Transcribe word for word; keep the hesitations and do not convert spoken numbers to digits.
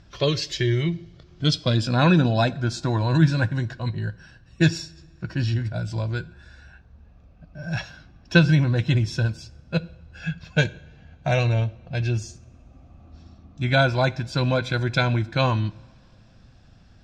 close to this place, and I don't even like this store. The only reason I even come here is because you guys love it. Uh, it doesn't even make any sense. But I don't know. I just, you guys liked it so much every time we've come.